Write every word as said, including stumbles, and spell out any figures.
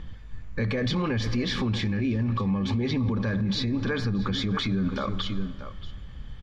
Aquests monestirs funcionarien com els més importants centres d'educació occidentals.